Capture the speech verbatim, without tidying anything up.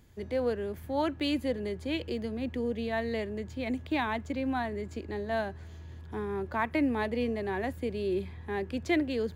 வந்துட்டு ஒரு four piece இருந்துச்சு. இதுவுமே டூ ரியாலில் இருந்துச்சு. எனக்கே ஆச்சரியமாக இருந்துச்சு. நல்லா காட்டன் மாதிரி இருந்தனால சரி கிச்சனுக்கு யூஸ்